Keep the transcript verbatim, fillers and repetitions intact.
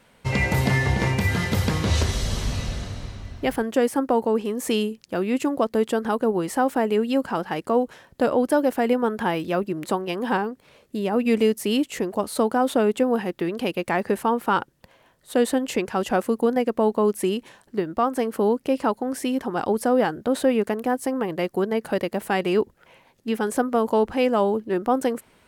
一份最新報告顯示，由於中國對進口嘅回收廢料要求提高，對澳洲嘅廢料問題有嚴重影響。而有預料指，全國塑膠稅將會係短期嘅解決方法。瑞信全球財富管理嘅報告指，聯邦政府、機構公司同埋澳洲人都需要更加精明地管理佢哋嘅廢料。呢份新報告披露，聯邦政府